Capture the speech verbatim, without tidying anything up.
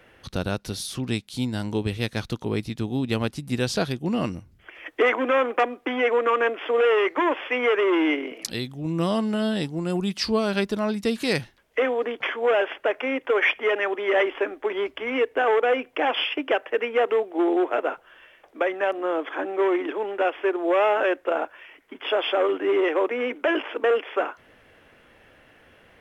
Hortarat, zurekin hango berriak hartuko baititugu, Jamatit Dirazar, egunon? Egunon, Pampi, egunon entzule, guzi ere! Egunon, egun euritsua erraiten alitaike? Euritsua ez dakit, ostian euria izen puliki, eta orai kasik ateria dugu, hada. Baina frango ilhunda zerua eta itxasalde hori beltz-beltza.